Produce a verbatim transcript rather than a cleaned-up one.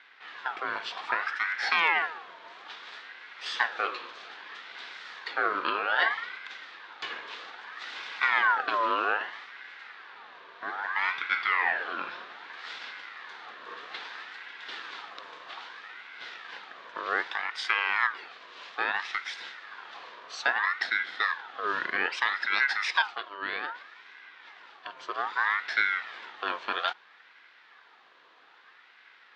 Infinite.